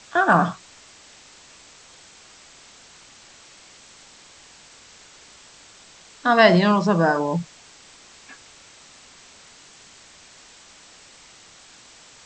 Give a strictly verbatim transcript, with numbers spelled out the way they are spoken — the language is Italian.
Ah, ah, vedi, non lo sapevo.